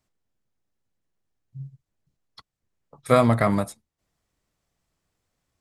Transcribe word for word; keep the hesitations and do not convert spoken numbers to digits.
فاهمك عامة.